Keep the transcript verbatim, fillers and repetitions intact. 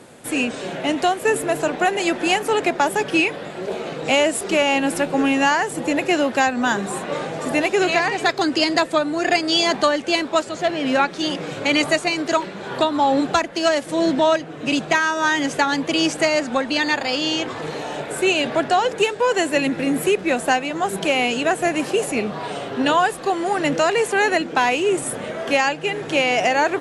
Sí, entonces me sorprende. Yo pienso lo que pasa aquí es que nuestra comunidad se tiene que educar más. Se tiene que educar. Esa contienda fue muy reñida todo el tiempo. Esto se vivió aquí en este centro como un partido de fútbol. Gritaban, estaban tristes, volvían a reír. Sí, por todo el tiempo, desde el principio, sabíamos que iba a ser difícil. No es común en toda la historia del país que alguien que era